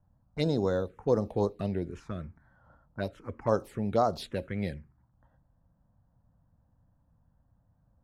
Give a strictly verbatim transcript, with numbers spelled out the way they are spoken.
anywhere, quote unquote, under the sun. That's apart from God stepping in.